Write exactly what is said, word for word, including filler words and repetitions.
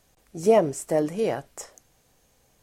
Jämställdhet.